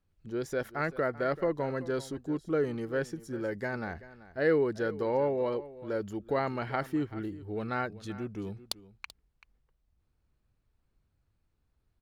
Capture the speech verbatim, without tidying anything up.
Joseph Ankrah de eƒe gɔmedze suku kple university le Ghana eye wòdze dɔwɔwɔ le dukɔa me hafi ʋli ho na dziɖuɖu.